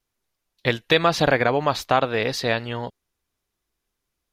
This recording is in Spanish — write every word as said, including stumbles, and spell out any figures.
El tema se regrabó más tarde ese año.